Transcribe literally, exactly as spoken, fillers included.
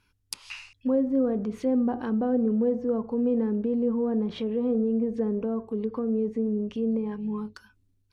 Mwezi wa Disemba ambao ni mwezi wa kumi na mbili huwa na sherehe nyingi za ndoa kuliko miezi mingine ya mwaka.